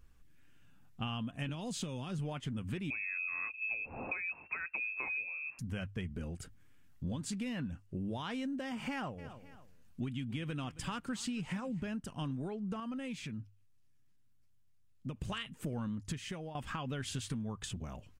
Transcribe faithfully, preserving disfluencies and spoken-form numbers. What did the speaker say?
Um, and also, I was watching the video that they built. Once again, why in the hell would you give an autocracy hell-bent on world domination the platform to show off how their system works well?